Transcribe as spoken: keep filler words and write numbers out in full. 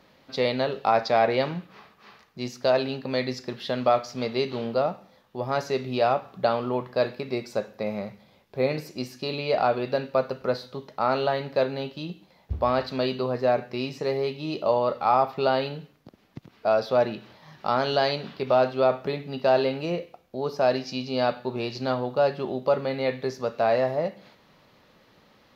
Channel आचार्यम, जिसका link मैं description box में दे दूंगा, वहां से भी आप डाउनलोड करके देख सकते हैं। फ्रेंड्स, इसके लिए आवेदन पत्र प्रस्तुत ऑनलाइन करने की पाँच मई दो हज़ार तेईस रहेगी और ऑफलाइन सॉरी ऑनलाइन के बाद जो आप प्रिंट निकालेंगे वो सारी चीज़ें आपको भेजना होगा, जो ऊपर मैंने एड्रेस बताया है।